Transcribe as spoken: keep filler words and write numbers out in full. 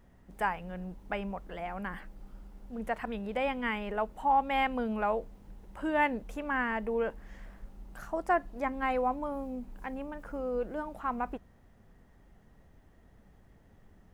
จ่ายเงินไปหมดแล้วนะมึงจะทำอย่างนี้ได้ยังไงแล้วพ่อแม่มึงแล้วเพื่อนที่มาดูเขาจะยังไงวะมึงอันนี้มันคือเรื่องความรับผิด